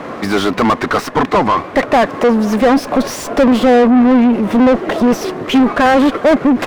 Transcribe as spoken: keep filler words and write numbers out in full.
Widzę, że tematyka sportowa. Tak, tak, to w związku z tym, że mój wnuk jest piłkarzem,